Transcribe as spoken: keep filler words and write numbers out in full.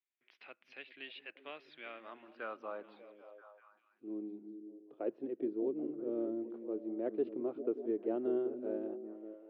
Tatsächlich etwas. Wir haben uns ja seit nun dreizehn Episoden äh, quasi merklich gemacht, dass wir gerne äh,